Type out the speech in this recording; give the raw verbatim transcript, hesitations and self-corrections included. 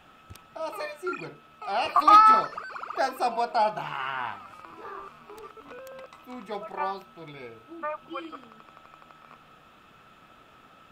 Asa ni Sigurd? Ah, Sucio! Te-am sabotat, da! Sucio, prostule!